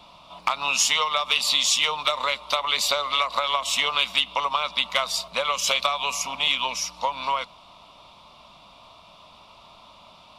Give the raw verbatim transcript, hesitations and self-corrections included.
anunció la decisión de restablecer las relaciones diplomáticas de los Estados Unidos con nuestro